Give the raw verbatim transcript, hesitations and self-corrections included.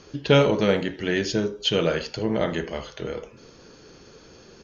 Gitter oder ein Gebläse zur Erleichterung angebracht werden.